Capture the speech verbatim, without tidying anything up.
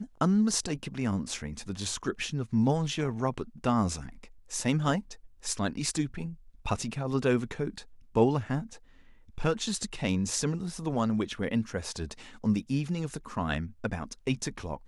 unmistakably answering to the description of Monsieur Robert Darzac. Same height, slightly stooping, putty-coloured overcoat, bowler hat, purchased a cane similar to the one in which we're interested on the evening of the crime about eight o'clock